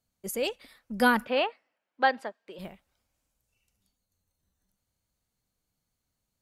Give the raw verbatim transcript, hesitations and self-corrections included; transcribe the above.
से गांठें बन सकती है।